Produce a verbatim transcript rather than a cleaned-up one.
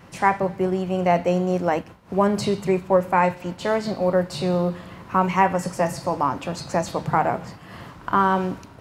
trap of believing that they need like one, two, three, four, five features in order to um, have a successful launch or successful product. Um,